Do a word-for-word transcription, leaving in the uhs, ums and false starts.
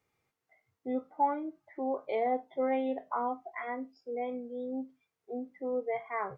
You point to a trail of ants leading into the house.